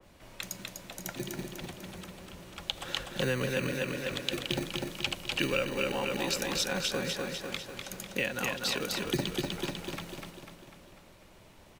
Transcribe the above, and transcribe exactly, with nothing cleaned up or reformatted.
And then we then we then we then do whatever we want with these things. Actually, yeah, no, yeah, no, do it, do it, do it.